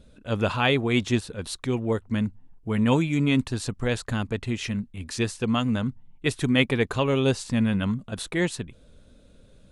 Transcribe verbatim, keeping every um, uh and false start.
of the high wages of skilled workmen, where no union to suppress competition exists among them, is to make it a colorless synonym of scarcity.